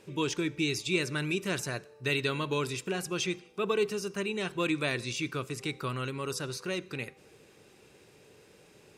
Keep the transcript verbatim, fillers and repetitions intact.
باشگاه پی اس جی از من میترسد. در ادامه با ورزش پلاس باشید و برای تازه ترین اخباری ورزشی کافی است که کانال ما رو سابسکرایب کنید.